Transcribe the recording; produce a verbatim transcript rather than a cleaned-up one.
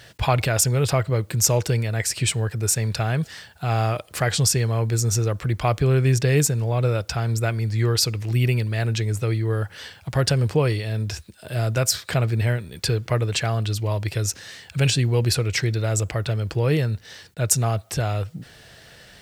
podcast, I'm going to talk about consulting and execution work at the same time. Uh, fractional C M O businesses are pretty popular these days. And a lot of that times that means you're sort of leading and managing as though you were a part-time employee. And uh, that's kind of inherent to part of the challenge as well, because eventually you will be sort of treated as a part-time employee. And that's not, uh,